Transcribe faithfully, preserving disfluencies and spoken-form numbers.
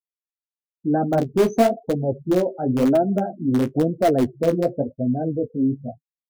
La marquesa conoció a Yolanda y le cuenta la historia personal de su hija.